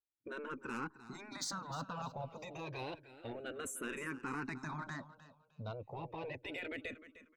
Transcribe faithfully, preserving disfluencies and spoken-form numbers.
ನನ್ನ ಹತ್ರ ಇಂಗ್ಲಿಷ್ ಅಲ್ಲಿ ಮಾತಾಡಕ್ ಒಪ್ಪದಿದ್ದಾಗ ಅವನನ್ನ ಸರಿಯಾಗಿ ತರಾಟೆಗೆ ತಗೊಂಡೆ. ನನ್ ಕೋಪ ನೆತ್ತಿಗೇರ್ಬಿಟ್ಟಿರ್